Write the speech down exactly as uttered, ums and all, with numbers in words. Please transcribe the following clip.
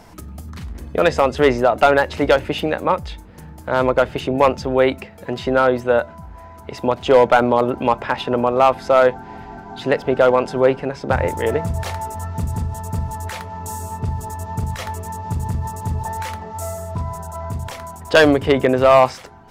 The honest answer is that I don't actually go fishing that much. Um, I go fishing once a week, and she knows that it's my job and my, my passion and my love, so she lets me go once a week, and that's about it really. Jamie McKeegan has asked,